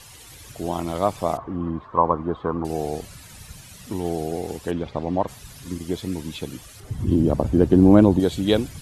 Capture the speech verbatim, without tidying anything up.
Quan agafa i es troba, diguéssim, lo, lo, que ell ja estava mort, diguéssim, el deixa allí. I a partir d'aquell moment, el dia següent,